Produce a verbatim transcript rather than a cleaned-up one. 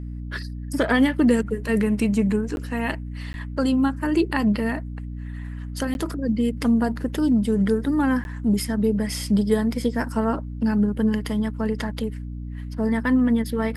Soalnya aku udah gonta-ganti judul tuh kayak lima kali ada. Soalnya tuh kalau di tempatku tuh judul tuh malah bisa bebas diganti sih Kak kalau ngambil penelitiannya kualitatif. Soalnya kan menyesuaikan